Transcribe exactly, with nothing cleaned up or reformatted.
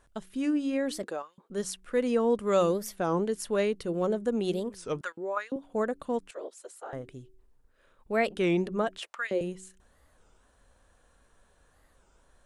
A few years ago, this pretty old rose found its way to one of the meetings of the Royal Horticultural Society, where it gained much praise.